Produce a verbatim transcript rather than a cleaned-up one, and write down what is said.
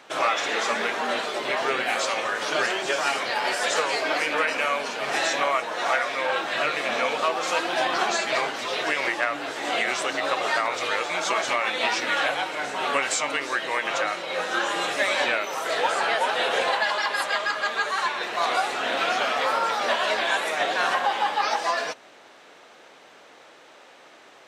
last year or something, we really did somewhere great. So, I mean, right now, it's not, I don't know, I don't even know how the cycle's used, you know, we only have used like a couple pounds of resin, so it's not an issue yet, but it's something we're going to tackle. Yeah.